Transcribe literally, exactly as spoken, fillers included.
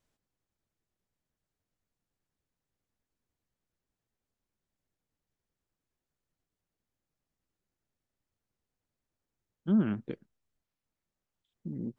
Hm, okay.